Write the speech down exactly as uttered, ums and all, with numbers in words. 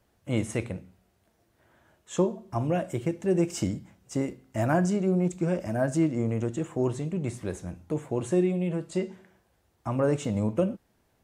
এই second. So আমরা এক্ষেত্রে দেখছি যে এনার্জির ইউনিট কী হয়, এনার্জির ইউনিট হচ্ছে ফোর্স ইন্টু ডিসপ্লেসমেন্ট। তো ফোর্সের ইউনিট হচ্ছে আমরা দেখছি নিউটন,